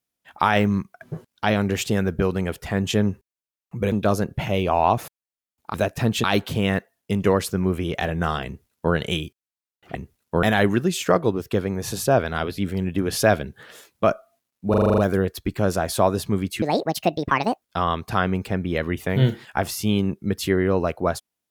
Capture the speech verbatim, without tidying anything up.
I'm I understand the building of tension, but it doesn't pay off. That tension, I can't endorse the movie at a nine or an eight. And or and I really struggled with giving this a seven. I was even going to do a seven. But whether it's because I saw this movie too late, which could be part of it. Um, timing can be everything. Mm. I've seen material like West